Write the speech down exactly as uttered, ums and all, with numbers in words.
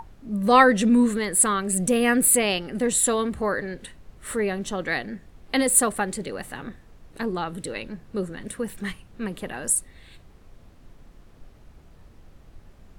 large movement songs, dancing. They're so important for young children. And it's so fun to do with them. I love doing movement with my, my kiddos.